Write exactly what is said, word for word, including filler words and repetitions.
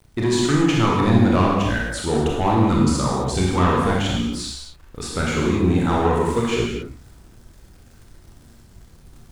It is strange how inanimate objects will twine themselves into our affections, especially in the hour of affliction.